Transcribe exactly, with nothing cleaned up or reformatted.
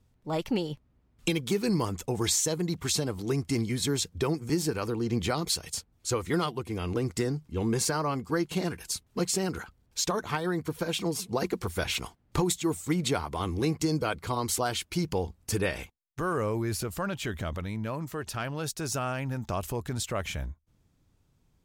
Like me. In a given month, over seventy percent of LinkedIn users don't visit other leading job sites. So if you're not looking on LinkedIn, you'll miss out on great candidates like Sandra. Start hiring professionals like a professional. Post your free job on linkedin dot com slash people today. Burrow is a furniture company known for timeless design and thoughtful construction.